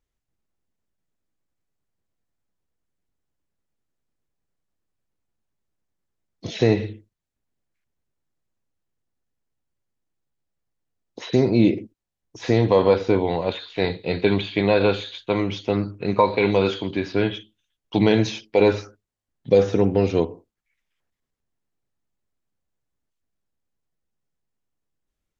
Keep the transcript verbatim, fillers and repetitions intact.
Sim, sim, e sim, vai, vai ser bom, acho que sim. Em termos de finais, acho que estamos tanto, em qualquer uma das competições, pelo menos parece que vai ser um bom jogo.